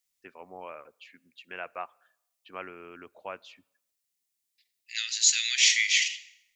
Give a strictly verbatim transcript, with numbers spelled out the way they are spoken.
C'est vraiment, euh, tu, tu mets la barre, tu mets le, le croix dessus. Non, c'est ça. Moi, je suis, je,